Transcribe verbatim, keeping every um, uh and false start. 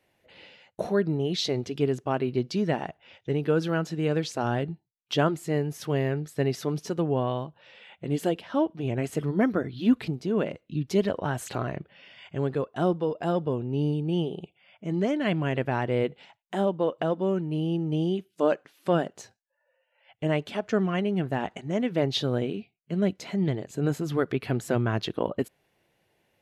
coordination to get his body to do that. Then he goes around to the other side, jumps in, swims, then he swims to the wall, and he's like, help me. And I said, remember, you can do it. You did it last time. And we go elbow, elbow, knee, knee. And then I might have added elbow, elbow, knee, knee, foot, foot. And I kept reminding him of that. And then eventually, in like ten minutes, and this is where it becomes so magical, it's